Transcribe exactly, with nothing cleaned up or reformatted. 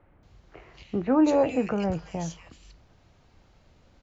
julio iglesias